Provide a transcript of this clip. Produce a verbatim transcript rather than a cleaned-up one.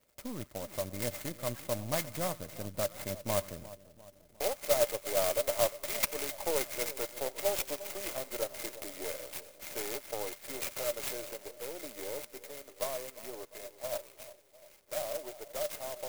Two reports on the issue comes from Mike Jarvis in Dutch Saint Martin. Both sides of the island have peacefully coexisted for close to three hundred fifty years, save for a few skirmishes in the early years between vying European powers. Now, with the Dutch half of